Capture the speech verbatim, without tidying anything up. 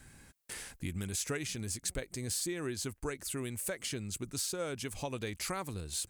The administration is expecting a series of breakthrough infections with the surge of holiday travellers.